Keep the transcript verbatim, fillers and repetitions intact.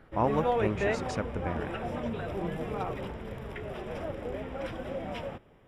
All looked anxious except the Baron.